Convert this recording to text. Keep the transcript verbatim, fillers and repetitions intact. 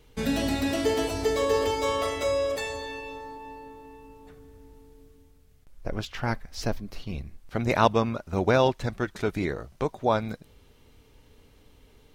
That was track seventeen, from the album The Well-Tempered Clavier, Book one,